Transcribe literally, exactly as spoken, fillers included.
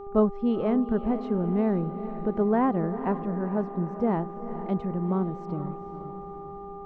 Both he and Perpetua married, but the latter, after her husband's death, entered a monastery.